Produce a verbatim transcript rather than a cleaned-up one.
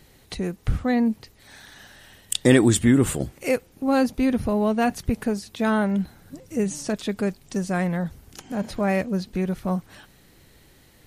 to print. And it was beautiful. It was beautiful. Well, that's because John is such a good designer. That's why it was beautiful.